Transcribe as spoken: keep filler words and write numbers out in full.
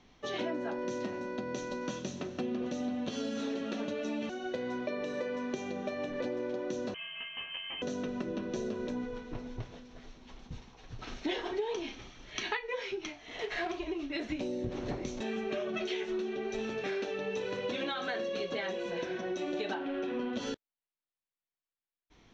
Put your hands up this time. I'm doing it. I'm doing it. I'm getting dizzy. Be careful. You're not meant to be a dancer. Give up.